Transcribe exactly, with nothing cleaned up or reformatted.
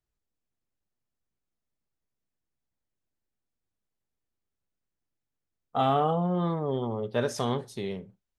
Ah, interessante.